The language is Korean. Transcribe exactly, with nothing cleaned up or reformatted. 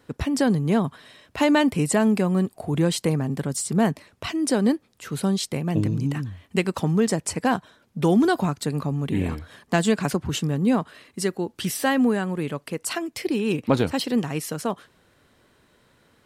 판전은요. 팔만 대장경은 고려시대에 만들어지지만 판전은 조선시대에 만듭니다. 오. 근데 그 건물 자체가 너무나 과학적인 건물이에요. 예. 나중에 가서 보시면요. 이제 그 빗살 모양으로 이렇게 창틀이 맞아요. 사실은 나 있어서